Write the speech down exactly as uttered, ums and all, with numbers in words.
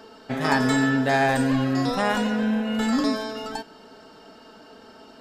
ทันดันทัน